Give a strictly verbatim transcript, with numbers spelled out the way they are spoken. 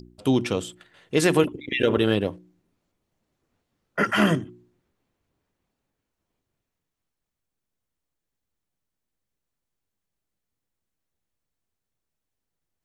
cartuchos. Ese fue el primero primero.